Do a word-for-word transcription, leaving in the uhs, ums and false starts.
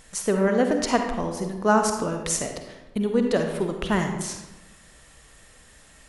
as there were eleven tadpoles in a glass globe set in a window full of plants.